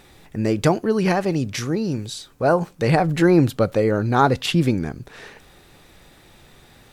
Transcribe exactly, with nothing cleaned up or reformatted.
and they don't really have any dreams. Well, they have dreams, but they are not achieving them.